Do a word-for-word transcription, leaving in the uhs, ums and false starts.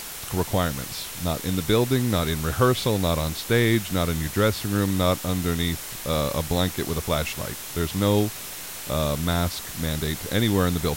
requirements. Not in the building, not in rehearsal, not on stage, not in your dressing room, not underneath uh, a blanket with a flashlight. There's no uh, mask mandate anywhere in the building.